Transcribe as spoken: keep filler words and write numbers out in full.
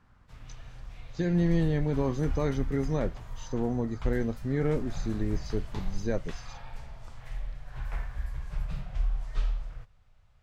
Тем не менее, мы должны также признать, что во многих районах мира усиливается предвзятость.